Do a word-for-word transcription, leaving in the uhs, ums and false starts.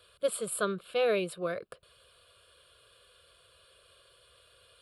This is some fairy's work.